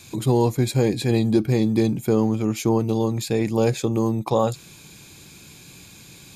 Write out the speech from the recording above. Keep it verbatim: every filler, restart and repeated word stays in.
Box office hits and independent films were shown alongside lesser-known classics.